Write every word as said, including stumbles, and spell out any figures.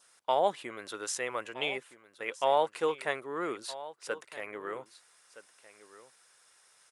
All humans are the same underneath. They all kill kangaroos, said the kangaroo.